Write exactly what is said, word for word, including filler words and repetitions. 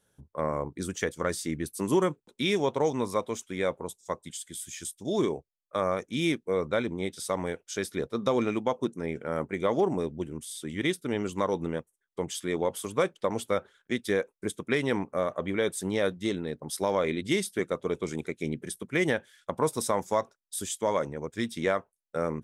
э, изучать в России без цензуры. И вот ровно за то, что я просто фактически существую, э, и э, дали мне эти самые шесть лет. Это довольно любопытный э, приговор. Мы будем с юристами международными в том числе его обсуждать, потому что, видите, преступлением э, объявляются не отдельные там слова или действия, которые тоже никакие не преступления, а просто сам факт существования. Вот видите, я э,